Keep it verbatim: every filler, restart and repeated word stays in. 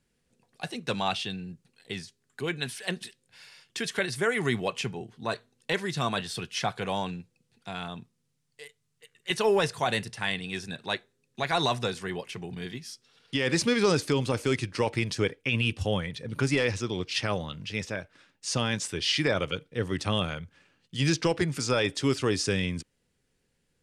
I think The Martian is good, and, and to its credit, it's very rewatchable. Like, every time I just sort of chuck it on, um, it, it's always quite entertaining, isn't it? Like, like I love those rewatchable movies. Yeah, this movie's one of those films I feel you could drop into at any point, and because he has a little challenge, he has to science the shit out of it every time, you can just drop in for, say, two or three scenes,